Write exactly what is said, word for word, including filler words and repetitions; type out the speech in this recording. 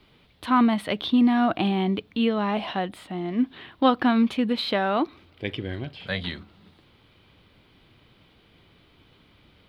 Thomas Aquino and Eli Hudson. Welcome to the show. Thank you very much. Thank you.